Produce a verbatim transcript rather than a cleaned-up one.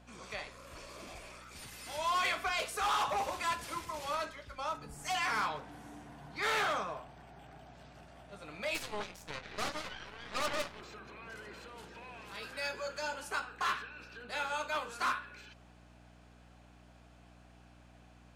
Okay. Oh, your face! Oh, got two for one. Tripped him up and sit down. Yeah! That's an amazing one. Love it. Love it. I ain't never gonna stop. Never gonna stop.